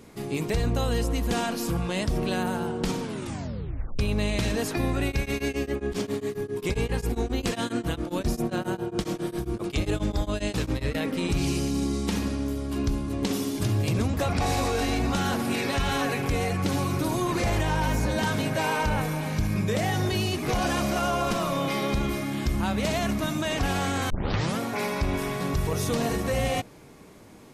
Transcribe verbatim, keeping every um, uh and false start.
Intento descifrar su mezcla. Vine a descubrir que eras tú mi gran apuesta. No quiero moverme de aquí. Y nunca pude imaginar que tú tuvieras la mitad de mi corazón abierto en vena. Por suerte